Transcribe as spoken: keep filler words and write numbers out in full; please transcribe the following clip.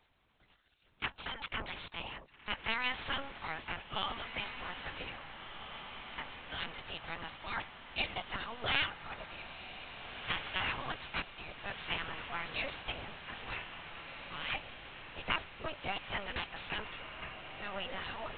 And understand that there is some part of all of this part of you that's going to be torn apart into the whole loud part of you. And I will expect you to examine where you stand as well. Why? Because we get to make assumptions. So we know